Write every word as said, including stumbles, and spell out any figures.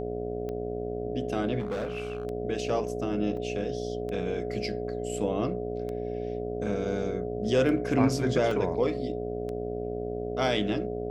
bir tane biber, beş altı tane şey, e, küçük soğan, e, yarım kırmızı Arpacık biber de soğan. koy. Aynen.